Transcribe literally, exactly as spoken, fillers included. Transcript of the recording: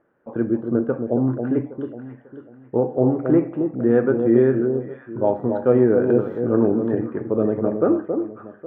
attributt som heter on-click. Og on-click, det betyr hva som skal gjøres når noen trykker på denne knappen.